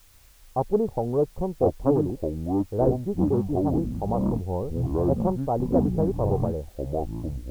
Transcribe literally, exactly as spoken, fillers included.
আপুনি সংৰক্ষণ তথ্যাৱলীত ৰাজ্যিক ঐতিহাসিক সমাজসমূহৰ এখন তালিকা বিচাৰি পাব পাৰে।